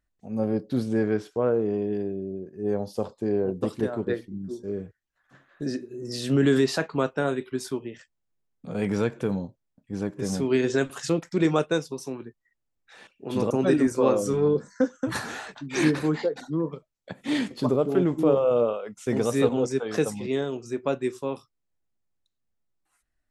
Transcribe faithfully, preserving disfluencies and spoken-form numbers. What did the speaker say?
On avait tous des Vespa et, et on sortait On dès que sortait les cours ils avec et tout. finissaient. Je, je me levais chaque matin avec le sourire. Exactement, Le exactement. sourire. J'ai l'impression que tous les matins se ressemblaient. On Tu te entendait rappelles ou les pas, euh, oiseaux. Il faisait beau chaque jour. On tu te partait en rappelles ou cours. pas que c'est On grâce faisait, à on moi que faisait tu as eu ta presque moto? rien. On faisait pas d'efforts.